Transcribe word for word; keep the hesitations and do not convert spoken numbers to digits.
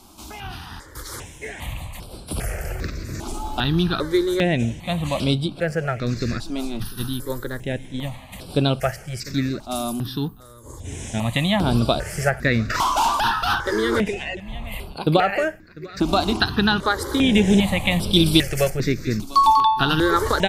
Timing kat avail ni kan, kan sebab magic kan senang counter marksman kan. Jadi korang kena hati-hati lah. Kenal pasti skill uh, musuh. Nah macam ni lah, nampak si Sakai ni. Sebab apa? Sebab dia tak kenal pasti dia punya second skill base tu berapa second. Kalau dia nampak dah